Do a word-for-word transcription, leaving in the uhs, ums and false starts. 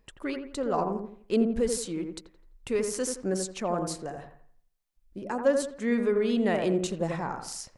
creaked along in pursuit to assist Miss Chancellor. The others drew Verena into the house.